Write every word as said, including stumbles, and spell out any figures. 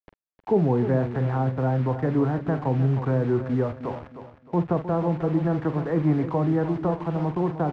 komoly versenyhátrányba kerülhetnek a munkaerőpiacon. Hosszabb távon pedig nem csak az egyéni karrierutak, hanem az ország